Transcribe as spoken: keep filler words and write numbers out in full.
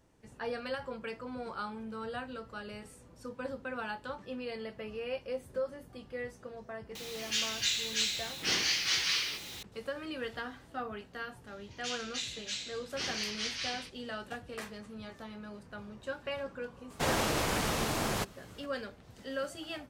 Allá me la compré como a un dólar, lo cual es súper súper barato. Y miren, le pegué estos stickers como para que se viera más bonita. Esta es mi libreta favorita hasta ahorita. Bueno, no sé, me gustan también estas. Y la otra que les voy a enseñar también me gusta mucho, pero creo que esta. Y bueno, lo siguiente